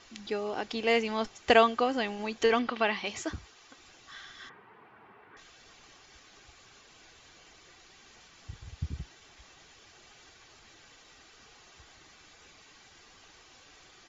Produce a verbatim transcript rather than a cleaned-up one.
Yo aquí le decimos tronco, soy muy tronco para eso.